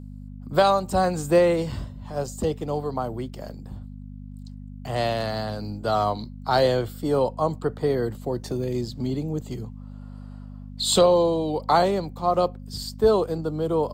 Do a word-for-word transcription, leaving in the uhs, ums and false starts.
Valentine's Day has taken over my weekend, and um, I feel unprepared for today's meeting with you. So I am caught up still in the middle